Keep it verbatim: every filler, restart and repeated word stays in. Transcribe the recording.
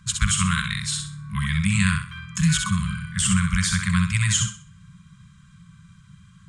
personales. Hoy en día, Trescol es una empresa que mantiene su